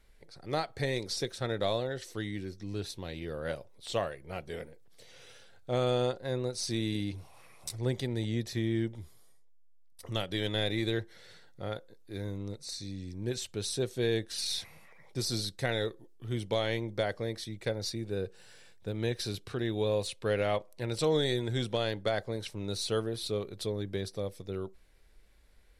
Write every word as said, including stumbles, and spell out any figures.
I'm not paying six hundred dollars for you to list my U R L. Sorry, not doing it. Uh, and let's see, linking the YouTube, not doing that either. Uh, and let's see, niche specifics. This is kind of who's buying backlinks. You kind of see the the mix is pretty well spread out, and it's only in who's buying backlinks from this service, so it's only based off of their